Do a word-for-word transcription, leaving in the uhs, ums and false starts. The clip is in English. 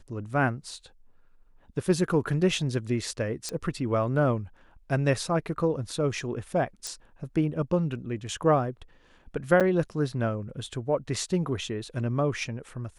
advanced. The physical conditions of these states are pretty well known, and their psychical and social effects have been abundantly described, but very little is known as to what distinguishes an emotion from a